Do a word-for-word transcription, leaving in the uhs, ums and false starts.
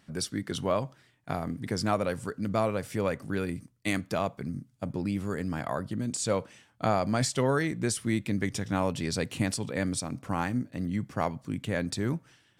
this week as well. Um, because now that I've written about it, I feel like really amped up and a believer in my argument. So uh, my story this week in big technology is I canceled Amazon Prime, and you probably can too.